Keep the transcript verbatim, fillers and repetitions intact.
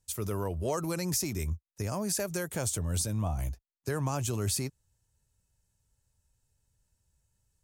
For their award-winning seating, they always have their customers in mind. Their modular seat